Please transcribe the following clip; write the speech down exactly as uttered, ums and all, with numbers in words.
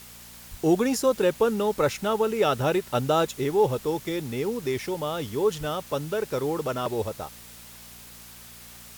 ઓગણીસો ત્રેપનનો પ્રશ્નાવલિ આધારિત અંદાજ એવો હતો કે નેવું દેશોમાં યોજના પંદર કરોડ બનાવો હતા.